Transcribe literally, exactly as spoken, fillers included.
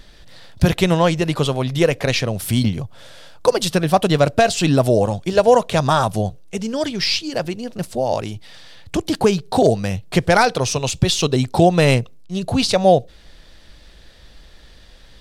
perché non ho idea di cosa vuol dire crescere un figlio. Come gestire il fatto di aver perso il lavoro, il lavoro che amavo, e di non riuscire a venirne fuori. Tutti quei come, che peraltro sono spesso dei come in cui siamo